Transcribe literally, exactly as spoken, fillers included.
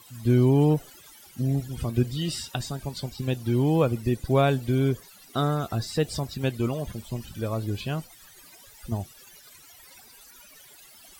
de haut, ou enfin de dix à cinquante centimètres de haut, avec des poils de un à sept centimètres de long en fonction de toutes les races de chiens. Non.